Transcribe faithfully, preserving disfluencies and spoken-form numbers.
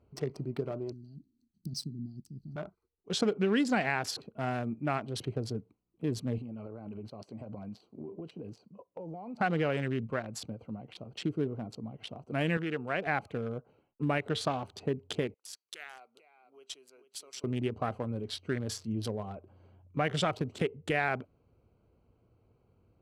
take to be good on the internet. That's sort of my take on it. So the, the reason I ask, um, not just because it is making another round of exhausting headlines, which it is. A long time ago, I interviewed Brad Smith from Microsoft, Chief Legal Counsel of Microsoft. And I interviewed him right after Microsoft had kicked Gab, which is a social media platform that extremists use a lot. Microsoft had kicked Gab